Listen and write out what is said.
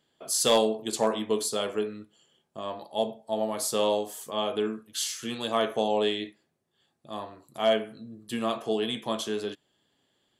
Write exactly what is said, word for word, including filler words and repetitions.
sell guitar ebooks that I've written um, all, all by myself. Uh, they're extremely high quality. Um, I do not pull any punches.